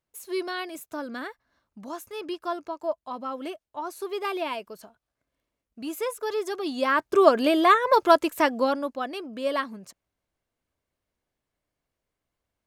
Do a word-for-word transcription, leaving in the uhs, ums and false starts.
यस विमानस्थलमा बस्ने विकल्पको अभावले असुविधा ल्याएको छ, विशेष गरी जब यात्रुहरूले लामो प्रतीक्षा गर्नुपर्ने बेला हुन्छ।